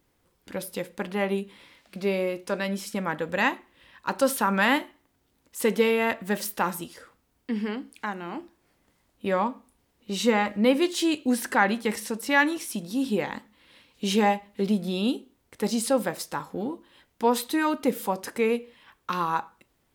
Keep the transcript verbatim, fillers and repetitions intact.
prostě v prdeli, kdy to není s něma dobré. A to samé se děje ve vztazích. Mhm, ano. Jo, že největší úskalí těch sociálních sítích je, že lidi, kteří jsou ve vztahu, postují ty fotky a